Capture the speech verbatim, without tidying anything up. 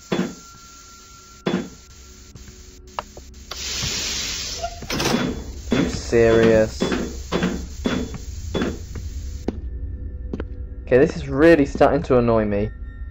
Are you serious? Okay, this is really starting to annoy me.